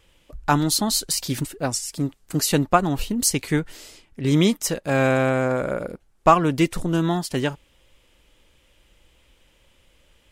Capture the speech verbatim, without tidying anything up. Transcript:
À mon sens, ce qui, alors, ce qui ne fonctionne pas dans le film, c'est que limite euh, par le détournement, c'est-à-dire